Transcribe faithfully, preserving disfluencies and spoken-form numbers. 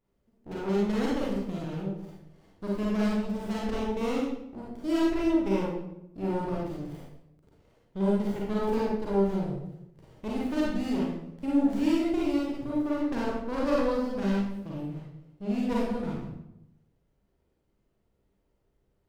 Não é nada diferente. Você vai desaprender o que aprendeu yoga vida. Lúcio se concentrou nisso. Ele sabia que um dia teria que confrontar o poderoso Darth Vader, líder do mal.